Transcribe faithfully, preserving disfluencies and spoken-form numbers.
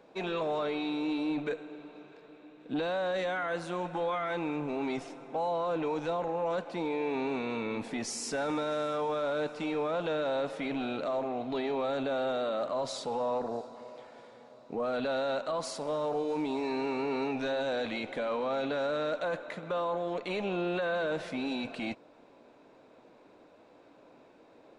الغيب لا يعزب عنه مثقال ذرة في السماوات ولا في الأرض ولا أصغر ولا أصغر من ذلك ولا أكبر إلا في كتاب